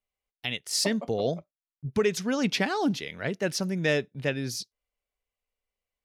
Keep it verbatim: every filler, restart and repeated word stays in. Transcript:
and it's simple, but it's really challenging, right? That's something that that is